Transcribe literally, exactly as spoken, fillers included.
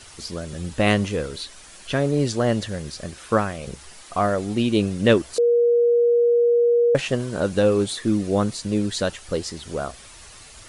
and banjos, Chinese lanterns, and frying are leading notes of those who once knew such places well.